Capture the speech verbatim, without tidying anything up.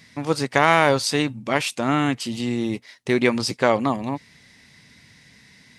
Não vou dizer que ah, eu sei bastante de teoria musical. Não, não